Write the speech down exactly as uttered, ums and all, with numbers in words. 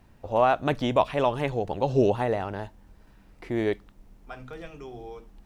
เพราะว่าเมื่อกี้บอกให้ร้องให้โฮผมก็โฮให้แล้วนะคือมันก็ยังดู